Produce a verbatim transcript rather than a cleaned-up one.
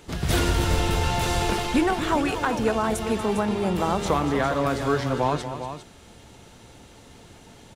You know how we idealize people when we're in love? So I'm the idolized version of Oz?